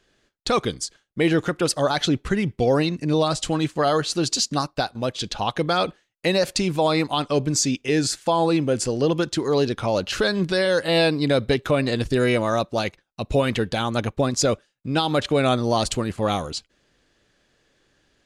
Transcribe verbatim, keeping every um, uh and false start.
Tokens. Major cryptos are actually pretty boring in the last twenty-four hours, so there's just not that much to talk about. N F T volume on OpenSea is falling, but it's a little bit too early to call a trend there. And, you know, Bitcoin and Ethereum are up like a point or down like a point. So not much going on in the last twenty-four hours.